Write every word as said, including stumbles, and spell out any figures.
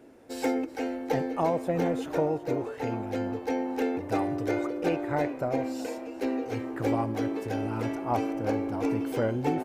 En als wij naar school toe gingen, dan droeg ik haar tas. Ik kwam er te laat achter dat ik verliefd